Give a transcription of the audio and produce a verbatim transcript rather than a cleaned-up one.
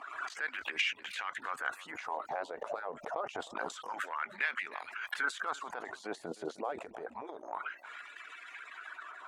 extended edition to talk about that future as a cloud consciousness over on Nebula to discuss what that existence is like a bit more.